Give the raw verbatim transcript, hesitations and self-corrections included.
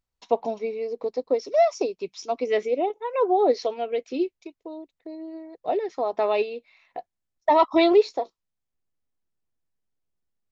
para o convívio do que outra coisa. Mas é assim, tipo, se não quiseres ir, não, na boa, eu só me lembro a ti, tipo, que, olha, sei lá, estava aí, estava a correr a lista.